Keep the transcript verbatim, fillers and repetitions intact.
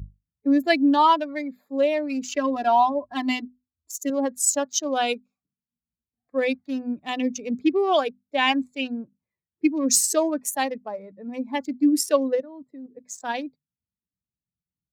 it was like not a very flary show at all, and it still had such a like breaking energy, and people were like dancing. People were so excited by it, and they had to do so little to excite.